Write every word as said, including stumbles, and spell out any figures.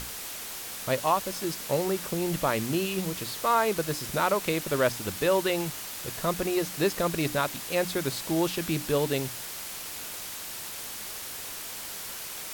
My office is only cleaned by me, which is fine, but this is not okay for the rest of the building. The company is, this company is not the answer. The school should be building